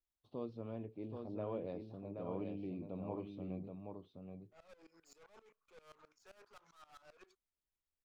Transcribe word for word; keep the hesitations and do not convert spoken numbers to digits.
مستوى الزمالك ايه اللي خلاه واقع السنة دي او ايه اللي يدمره السنة دي؟ الزمالك من ساعة لما عرفت